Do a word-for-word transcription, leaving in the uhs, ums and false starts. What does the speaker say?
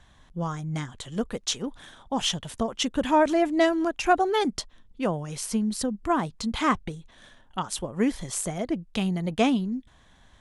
Why, now to look at you, I should have thought you could hardly have known what trouble meant. You always seemed so bright and happy. That's what Ruth has said again and again."